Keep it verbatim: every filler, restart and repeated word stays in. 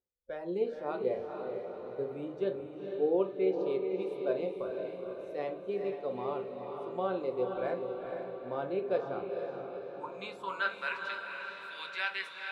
पहले Shah division corps ते क्षेत्री स्तरें पर सैनिकें दी कमान संभालने दे परैंत्त मानेकशा उन्नी सौ न्हत्तर च फौजा दे